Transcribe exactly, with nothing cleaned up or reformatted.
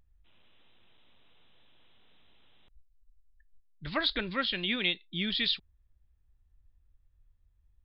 The first conversion unit uses